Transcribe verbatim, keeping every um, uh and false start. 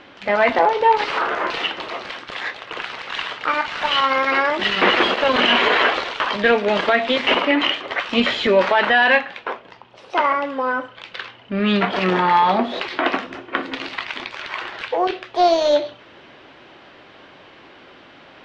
Давай, давай, давай. Папа. В другом пакетике еще подарок. Сама. Микки Маус. Ух ты.